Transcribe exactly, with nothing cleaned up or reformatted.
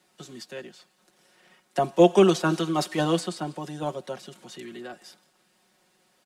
los misterios. Tampoco los santos más piadosos han podido agotar sus posibilidades.